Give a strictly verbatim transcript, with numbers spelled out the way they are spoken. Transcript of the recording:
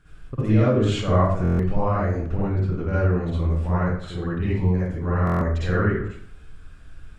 But the others scoffed in reply and pointed to the veterans on the flanks who were digging at the ground like terriers.